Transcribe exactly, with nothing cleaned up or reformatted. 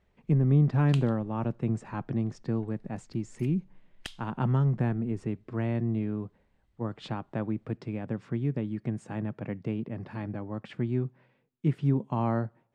In the meantime, there are a lot of things happening still with S T C. Uh, among them is a brand new workshop that we put together for you that you can sign up at a date and time that works for you. If you are